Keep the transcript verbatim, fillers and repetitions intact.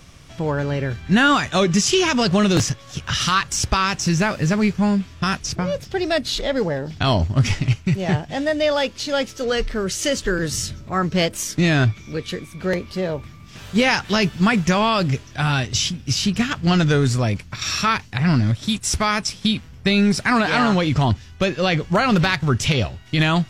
for her later. No, I, oh, does she have like one of those hot spots? Is that is that what you call them? Hot spots? It's pretty much everywhere. Oh, okay. Yeah, and then they like she likes to lick her sister's armpits. Yeah, which is great too. Yeah, like my dog, uh, she she got one of those like hot, I don't know, heat spots, heat things. I don't know, yeah. I don't know what you call them, but like right on the back of her tail, you know.